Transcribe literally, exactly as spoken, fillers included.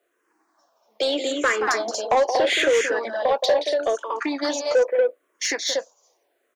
These findings also show the importance of previous GoPro trips.